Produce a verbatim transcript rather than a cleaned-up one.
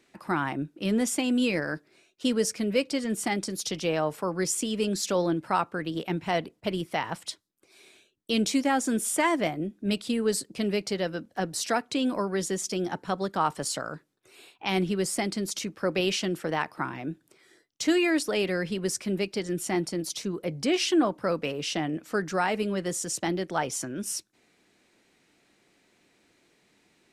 crime, in the same year, he was convicted and sentenced to jail for receiving stolen property and petty theft. In two thousand seven, McHugh was convicted of obstructing or resisting a public officer, and he was sentenced to probation for that crime. Two years later, he was convicted and sentenced to additional probation for driving with a suspended license.